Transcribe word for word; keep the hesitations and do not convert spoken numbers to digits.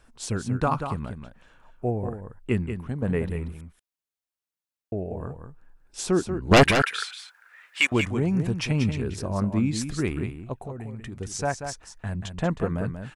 certain document, or incriminating, or certain letters. He would ring the changes on these three according to the sex and temperament